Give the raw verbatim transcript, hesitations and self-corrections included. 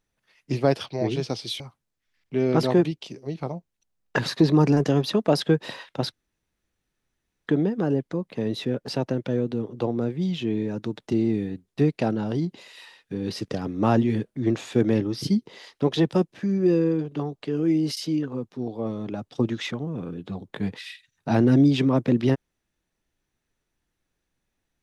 Il va être mangé, Oui. ça c'est sûr. Le, Parce leur que, bic, oui, pardon. excuse-moi de l'interruption, parce que, parce que même à l'époque, à une cer- certaine période dans dans ma vie, j'ai adopté euh, deux canaris. Euh, c'était un mâle, une une femelle aussi. Donc, j'ai pas pu euh, donc réussir pour euh, la production. Euh, donc, euh, un ami, je me rappelle bien,